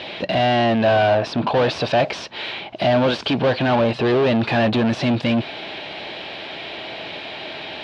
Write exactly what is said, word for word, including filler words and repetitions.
and uh, some chorus effects, and we'll just keep working our way through and kind of doing the same thing.